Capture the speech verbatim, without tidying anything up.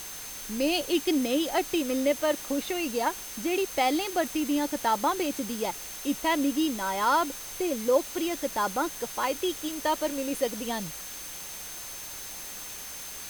में इक नेही हट्टी मिलने पर खुश होई गेआ जेह्ड़ी पैह्लें बरती दियां कताबां बेचदी ऐ। इत्थै मिगी नायाब ते लोकप्रिय कताबां कफायती कीमता पर मिली सकदियां न।